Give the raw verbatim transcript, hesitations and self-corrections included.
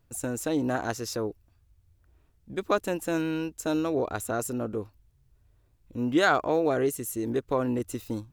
nsensan nyinaa ahyehyɛw. Bepɔw tententen no wɔ asase no do. Ndua a ɔwoware sisi bepɔw no n'etifi.